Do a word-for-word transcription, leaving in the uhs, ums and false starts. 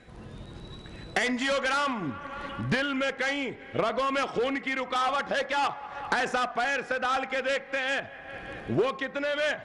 Angiogram, दिल में कहीं रगों में खून की रुकावट है क्या, ऐसा पैर से डाल के देखते हैं। वो कितने में?